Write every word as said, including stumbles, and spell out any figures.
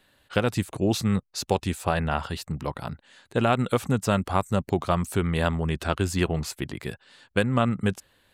relativ großen Spotify-Nachrichtenblog an. Der Laden öffnet sein Partnerprogramm für mehr Monetarisierungswillige. Wenn man mit